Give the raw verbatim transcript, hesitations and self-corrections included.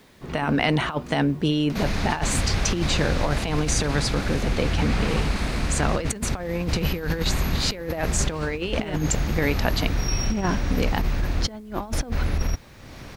them and help them be the best teacher or family service worker that they can be. So it's inspiring to hear her share that story, yeah. and very touching. Yeah. Yeah. Jen, you also